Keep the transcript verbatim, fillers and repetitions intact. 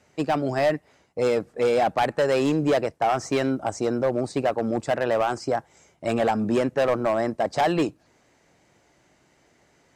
única mujer, eh, eh, aparte de India, que estaba haciendo, haciendo música con mucha relevancia en el ambiente de los noventa. Charlie,